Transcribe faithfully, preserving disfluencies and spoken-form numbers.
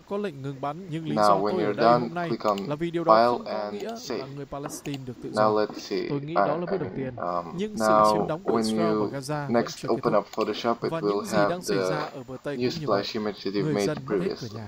có lệnh ngừng bắn, nhưng lý do tôi ở đây done, hôm nay là vì điều đó không có nghĩa là người Palestine được tự do. Tôi nghĩ đó là bước đầu tiên. Um, nhưng sự chiếm đóng của Israel và Gaza vẫn chưa kết thúc. Và những gì đang xảy ra ở bờ Tây cũng như vậy. Người dân mất hết cửa nhà.